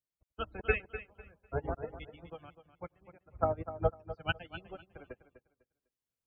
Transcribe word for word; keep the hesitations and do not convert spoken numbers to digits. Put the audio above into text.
semana